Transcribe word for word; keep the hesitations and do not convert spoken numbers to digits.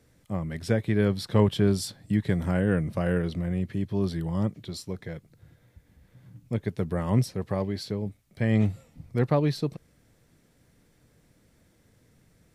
um, executives, coaches. You can hire and fire as many people as you want. Just look at look at the Browns. They're probably still paying. They're probably still.